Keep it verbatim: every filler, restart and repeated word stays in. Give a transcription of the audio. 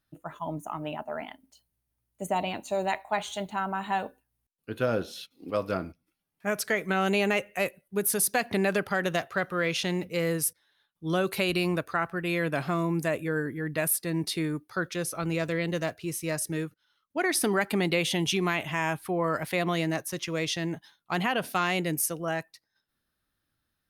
for homes on the other end. Does that answer that question, Tom, I hope? It does. Well done. That's great, Melanie. And I, I would suspect another part of that preparation is locating the property or the home that you're you're destined to purchase on the other end of that P C S move. What are some recommendations you might have for a family in that situation on how to find and select